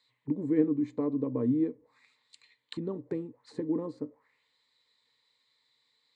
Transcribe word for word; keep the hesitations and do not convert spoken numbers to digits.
do governo do estado da Bahia, que não tem segurança.